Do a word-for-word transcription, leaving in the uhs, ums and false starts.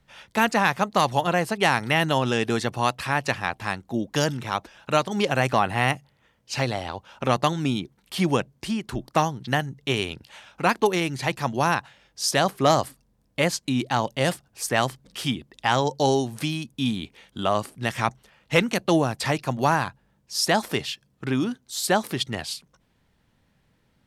การจะหาคำตอบของอะไรสักอย่างแน่นอนเลยโดยเฉพาะถ้าจะหาทาง Google ครับเราต้องมีอะไรก่อนฮะใช่แล้วเราต้องมีคีย์เวิร์ดที่ถูกต้องนั่นเองรักตัวเองใช้คำว่า self love S E L F self ขีด L O V E love นะครับเห็นแก่ตัวใช้คำว่า selfish หรือ selfishness